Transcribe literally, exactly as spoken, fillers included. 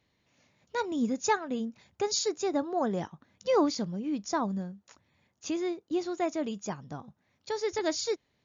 那你的降临跟世界的末了又有什么预兆呢？其实耶稣在这里讲的、哦、就是这个世